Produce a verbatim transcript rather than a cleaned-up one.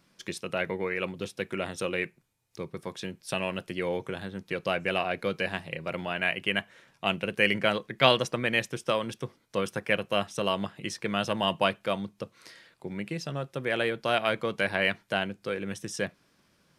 tätä koko ilmoitusta. Kyllähän se oli, Toby Fox nyt sanonut, että joo, kyllähän se nyt jotain vielä aikoo tehdä. Ei varmaan enää ikinä Undertalein kaltaista menestystä onnistu toista kertaa salama iskemään samaan paikkaan, mutta kumminkin sanoi, että vielä jotain aikoo tehdä, ja tämä nyt on ilmeisesti se